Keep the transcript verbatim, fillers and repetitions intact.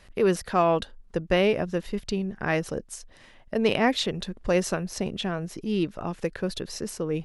It was called The Bay of the Fifteen Islets, and the action took place on Saint John's Eve off the coast of Sicily.